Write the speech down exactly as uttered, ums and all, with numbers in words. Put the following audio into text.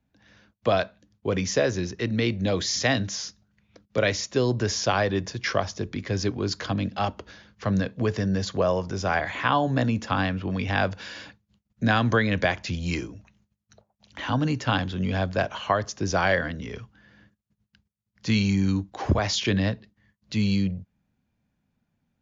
But what he says is it made no sense, but I still decided to trust it because it was coming up from the within this well of desire. How many times when we have, now I'm bringing it back to you, how many times when you have that heart's desire in you, do you question it? Do you